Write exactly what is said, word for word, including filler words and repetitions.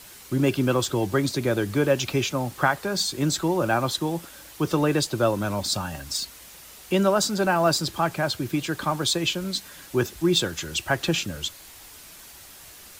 Remaking Middle School brings together good educational practice in school and out of school with the latest developmental science. In the Lessons in Adolescence podcast, we feature conversations with researchers, practitioners,